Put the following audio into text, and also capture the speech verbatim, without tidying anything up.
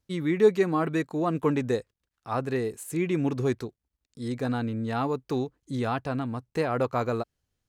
ಈ video game ಆಡ್ಬೇಕು ಅನ್ಕೊಂಡಿದ್ದೆ, ಆದ್ರೆ ಸಿಡಿ ಮುರ್ದ್ಹೋಯ್ತು. ಈಗ ನಾನ್ ಇನ್ಯಾವತ್ತೂ ಈ ಆಟನ ಮತ್ತೆ ಆಡೋಕಾಗಲ್ಲ.